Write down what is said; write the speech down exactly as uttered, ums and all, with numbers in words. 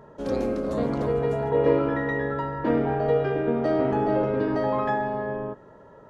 어떤 어, 그런